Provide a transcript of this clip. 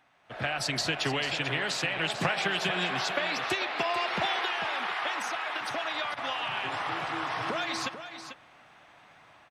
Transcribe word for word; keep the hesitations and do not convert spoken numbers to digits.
A passing situation here. Sanders pressures in space. Deep ball pulled in inside the twenty-yard line. Bryson.